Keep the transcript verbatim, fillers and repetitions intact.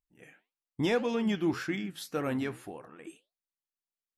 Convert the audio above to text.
Не было ни души в стороне Форлей.